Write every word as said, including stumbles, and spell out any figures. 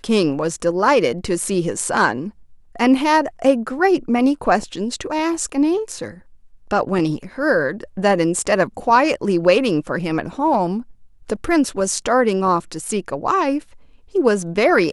King was delighted to see his son, and had a great many questions to ask and answer. But when he heard that instead of quietly waiting for him at home, the prince was starting off to seek a wife, he was very